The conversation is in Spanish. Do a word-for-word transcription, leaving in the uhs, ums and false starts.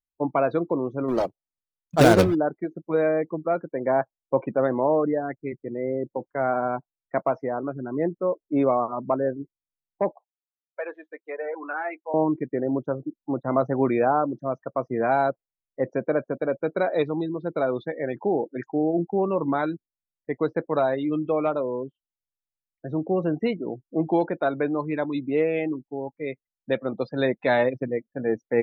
comparación con un celular. Hay claro. un celular que usted puede comprar que tenga poquita memoria, que tiene poca capacidad de almacenamiento y va a valer poco. Pero si usted quiere un iPhone que tiene mucha, mucha más seguridad, mucha más capacidad, etcétera, etcétera, etcétera, eso mismo se traduce en el cubo. El cubo, un cubo normal que cueste por ahí un dólar o dos, es un cubo sencillo, un cubo que tal vez no gira muy bien, un cubo que de pronto se le cae, se le, se le despega